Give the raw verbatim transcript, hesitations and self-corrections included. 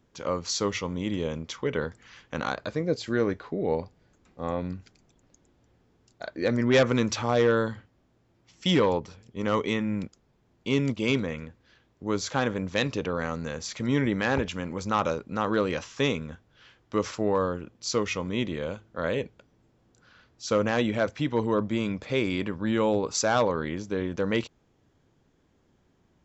of social media and Twitter, and I, I think that's really cool. Um, I mean, we have an entire field, you know, in in gaming was kind of invented around this. Community management was not a not really a thing before social media, right? So now you have people who are being paid real salaries. They they're making